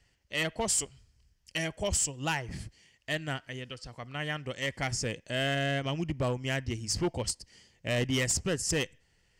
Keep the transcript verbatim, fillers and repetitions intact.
e koso e koso live ena e Doctor Kwabena Yando e ka say eh Mahmoud Bawumia dey his focused eh the expert say